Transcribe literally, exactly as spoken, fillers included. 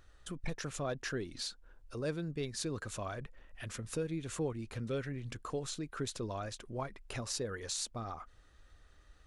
were petrified trees, eleven being silicified, and from thirty to forty converted into coarsely crystallized white calcareous spar.